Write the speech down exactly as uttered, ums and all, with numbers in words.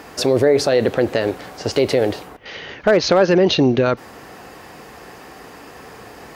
So we're very excited to print them, so stay tuned. All right, so as I mentioned, uh,